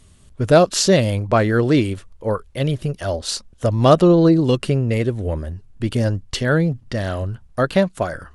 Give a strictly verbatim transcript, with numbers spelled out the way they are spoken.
Without saying, by your leave, or anything else, the motherly-looking native woman began tearing down our campfire.